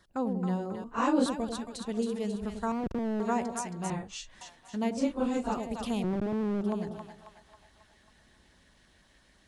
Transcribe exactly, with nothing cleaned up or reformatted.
Oh no, I was brought up to believe in the proprietary rights in marriage, and I did what I thought became a woman.